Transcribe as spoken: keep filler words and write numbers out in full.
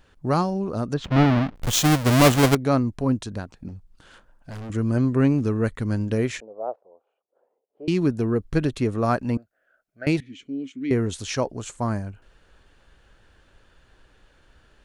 Raoul at this moment perceived the muzzle of a gun pointed at him, and remembering the recommendation of Athos, he, with the rapidity of lightning, made his horse rear as the shot was fired.